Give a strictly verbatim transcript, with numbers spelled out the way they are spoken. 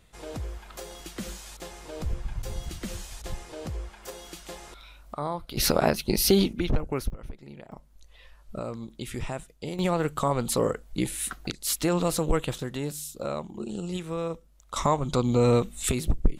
Okay, so as you can see, Beatmap works perfectly now. Um, if you have any other comments, or if it still doesn't work after this, um, leave a comment on the Facebook page.